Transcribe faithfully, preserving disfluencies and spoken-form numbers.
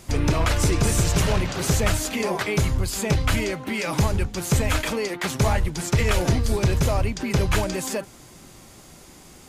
This is twenty percent skill, eighty percent beer, be one hundred percent clear, cause Ryu was ill. Who would've thought he'd be the one that set